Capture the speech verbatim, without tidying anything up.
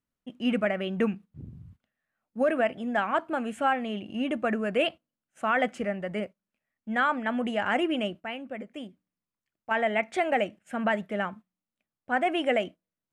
ஈடுபட வேண்டும். ஒருவர் இந்த ஆத்ம விசாரணையில் ஈடுபடுவதே சாலச் சிறந்தது. நாம் நம்முடைய அறிவினை பயன்படுத்தி பல லட்சங்களை சம்பாதிக்கலாம், பதவிகளை